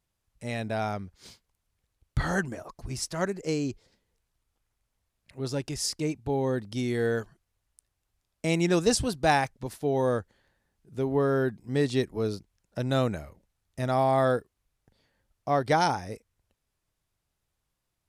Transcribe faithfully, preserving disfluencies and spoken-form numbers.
And um, Bird Milk. We started a, it was like a skateboard gear. And, you know, this was back before the word midget was a no-no. And our our guy